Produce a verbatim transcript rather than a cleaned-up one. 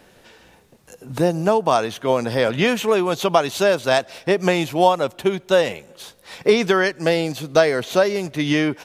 then nobody's going to hell. Usually when somebody says that, it means one of two things. Either it means they are saying to you